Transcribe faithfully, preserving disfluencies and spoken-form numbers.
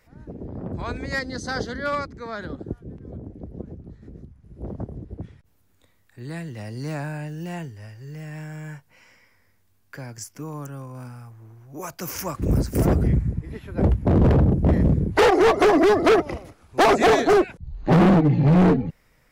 Он меня не сожрет, говорю. Ля-ля-ля-ля-ля-ля. Как здорово. What the fuck, motherfucker? Иди сюда.